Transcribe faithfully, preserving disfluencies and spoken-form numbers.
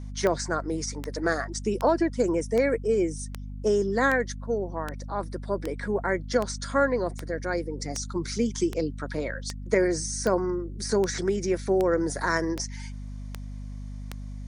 just not meeting the demand. The other thing is there is a large cohort of the public who are just turning up for their driving test completely ill-prepared. There's some social media forums and